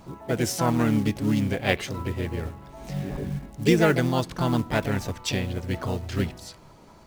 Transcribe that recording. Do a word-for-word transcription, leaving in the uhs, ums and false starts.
that is somewhere in between the actual behavior. These are the most common patterns of change that we call drifts.